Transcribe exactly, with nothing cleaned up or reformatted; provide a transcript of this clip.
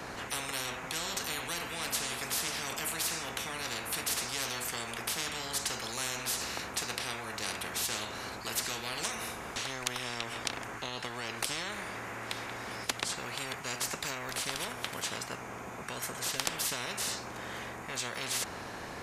I'm going to build a red one so you can see how every single part of it fits together, from the cables to the lens to the power adapter. So let's go right along. Here we have all the red gear. So here, that's the power cable, which has the both of the same sides. Here's our H